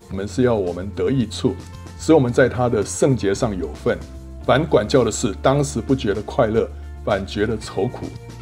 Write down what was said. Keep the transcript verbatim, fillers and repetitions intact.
我们是要我们得益处，使我们在他的圣洁上有份。凡管教的事，当时不觉得快乐，反觉得愁苦，